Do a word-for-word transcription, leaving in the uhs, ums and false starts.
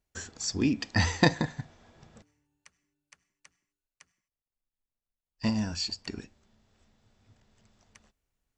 Sweet. And let's just do it.